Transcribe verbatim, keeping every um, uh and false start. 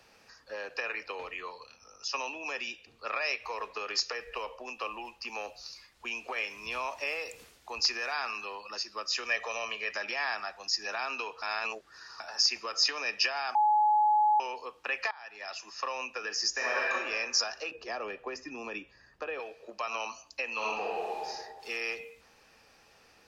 eh, territorio. Sono numeri record rispetto appunto all'ultimo quinquennio e, considerando la situazione economica italiana, considerando una situazione già precaria sul fronte del sistema di accoglienza, è chiaro che questi numeri preoccupano e non poco. E